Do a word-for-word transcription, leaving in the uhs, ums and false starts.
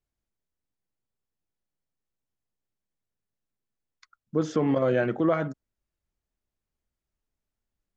بص، هم يعني كل واحد